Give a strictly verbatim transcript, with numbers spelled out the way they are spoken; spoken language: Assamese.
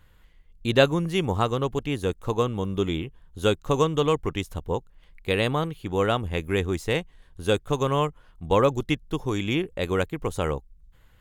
ইডাগুঞ্জি মহাগণপতি যক্ষগন মণ্ডলীৰ যক্ষগন দলৰ প্ৰতিষ্ঠাপক কেৰেমান শিৱৰাম হেগড়ে হৈছে যক্ষগনৰ বড়গুটিট্টু শৈলীৰ এগৰাকী প্ৰচাৰক।